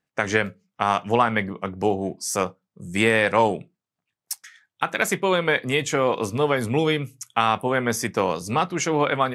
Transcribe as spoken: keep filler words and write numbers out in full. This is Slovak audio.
Takže a volajme k Bohu s vierou. A teraz si povieme niečo z Novej zmluvy a povieme si to z Matúšovho evanjelia.